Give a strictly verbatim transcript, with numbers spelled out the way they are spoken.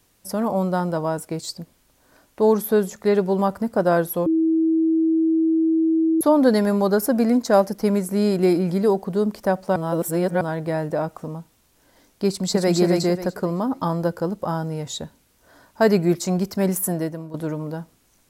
Sonra ondan da vazgeçtim. Doğru sözcükleri bulmak ne kadar zor. Son dönemin modası bilinçaltı temizliği ile ilgili okuduğum kitaplar geldi aklıma. Geçmişe, Geçmişe ve geleceğe ve takılma, anda kalıp anı yaşa. Hadi Gülçin, gitmelisin dedim bu durumda.